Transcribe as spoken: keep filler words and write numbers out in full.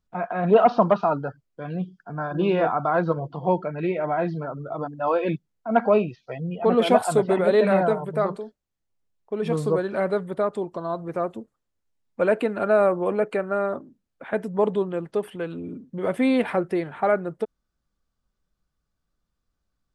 انا ليه اصلا بسعى لده؟ فاهمني؟ انا ليه بالظبط. ابقى عايز ابقى متفوق؟ انا ليه ابقى عايز م- ابقى من الاوائل؟ انا كويس، فاهمني؟ انا ك... كل لا، شخص انا في بيبقى حاجات ليه الاهداف تانية. بالظبط. بتاعته. كل شخص بيبقى ليه بالظبط. الاهداف بتاعته والقناعات بتاعته. ولكن انا بقول لك ان انا حته برضو ان الطفل ال... بيبقى فيه حالتين: حاله ان الطفل